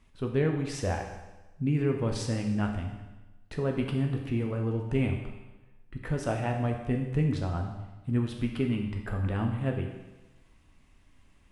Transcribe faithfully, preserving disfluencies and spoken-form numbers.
So there we sat, neither of us saying nothing, till I began to feel a little damp, because I had my thin things on, and it was beginning to come down heavy.